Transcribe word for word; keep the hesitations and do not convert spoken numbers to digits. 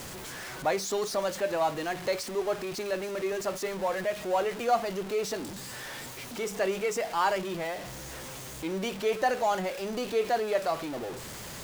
भाई सोच समझ कर जवाब देना। टेक्स्ट बुक और टीचिंग लर्निंग मटेरियल सबसे इंपॉर्टेंट है। क्वालिटी ऑफ एजुकेशन किस तरीके से आ रही है, इंडिकेटर कौन है, indicator we are talking about.